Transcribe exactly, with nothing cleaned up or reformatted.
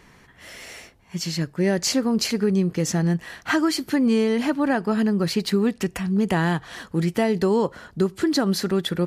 해주셨고요. 칠공칠구 님께서는 하고 싶은 일 해보라고 하는 것이 좋을 듯 합니다. 우리 딸도 높은 점수로 졸업